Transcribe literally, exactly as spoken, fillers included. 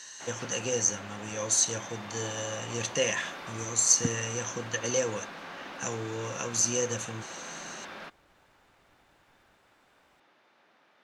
ياخد أجازة، ما بيعوزش ياخد يرتاح، ما بيعوزش ياخد علاوة أو أو زيادة في الم